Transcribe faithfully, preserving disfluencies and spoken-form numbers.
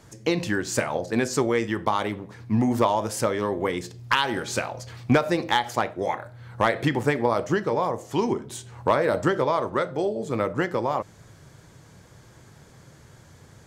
into your cells, and it's the way your body moves all the cellular waste out of your cells. Nothing acts like water, right? People think, well, I drink a lot of fluids, right? I drink a lot of Red Bulls and I drink a lot of